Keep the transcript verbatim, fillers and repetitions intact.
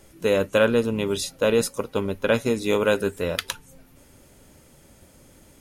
teatrales universitarias, cortometrajes y obras de teatro.